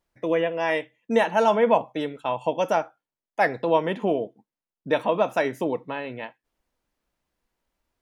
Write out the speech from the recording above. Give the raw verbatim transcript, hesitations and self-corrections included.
ตัวยังไงเนี่ยถ้าเราไม่บอกธีมเขาเขาก็จะแต่งตัวไม่ถูกเดี๋ยวเขาแบบใส่สูทมาอย่างเงี้ย